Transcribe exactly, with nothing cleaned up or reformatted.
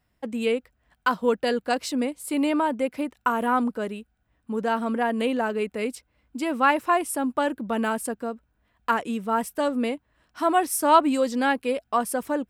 दियैक आ होटल कक्षमे सिनेमा देखैत आराम करी मुदा हमरा नहि लगैत अछि जे वाइ फाइ सम्पर्क बना सकब आ ई वास्तवमे हमर सब योजनाकेँ असफल